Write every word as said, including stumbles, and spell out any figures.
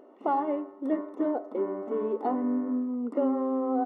Five little Indian girls.